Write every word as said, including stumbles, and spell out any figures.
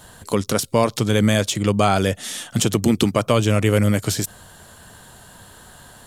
col trasporto delle merci globale, a un certo punto un patogeno arriva in un ecosistema